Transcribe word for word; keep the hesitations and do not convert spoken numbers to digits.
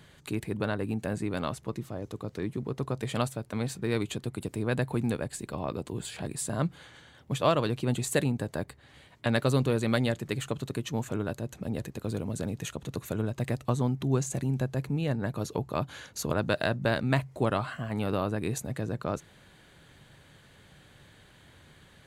két hétben elég intenzíven a Spotify-otokat, a YouTube-otokat, és én azt vettem észre, hogy javítsatok, hogyha tévedek, hogy növekszik a hallgatósági szám. Most arra vagyok kíváncsi, hogy szerintetek ennek azon túl, hogy azért megnyertétek és kaptatok egy csomó felületet, megnyertétek az Öröm a zenét és kaptatok felületeket, azon túl szerintetek mi ennek az oka? Szóval ebbe, ebbe mekkora hányada az egésznek ezek az